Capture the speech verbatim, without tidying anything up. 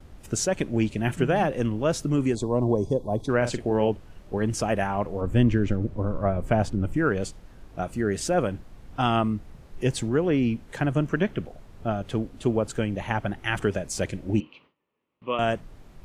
the second week, and after that, unless the movie is a runaway hit like Jurassic World or Inside Out or Avengers or, or uh, Fast and the Furious, uh, Furious seven, um, it's really kind of unpredictable uh, to to what's going to happen after that second week. But